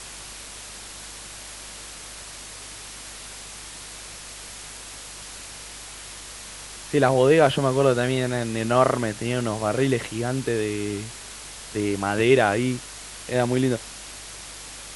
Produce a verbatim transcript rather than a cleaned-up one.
Sí, las bodegas yo me acuerdo también eran enormes, tenían unos barriles gigantes de, de madera ahí. Era muy lindo.